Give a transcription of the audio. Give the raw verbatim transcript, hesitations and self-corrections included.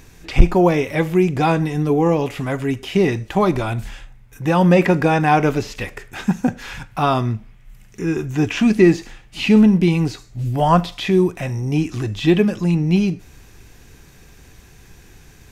take away every gun in the world from every kid, toy gun, they'll make a gun out of a stick. um, the truth is, human beings want to and need, legitimately need